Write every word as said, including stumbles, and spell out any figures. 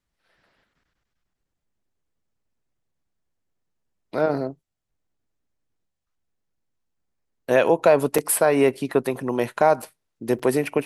Aham. É, ô, Caio, vou ter que sair aqui que eu tenho que ir no mercado. Depois a gente continua.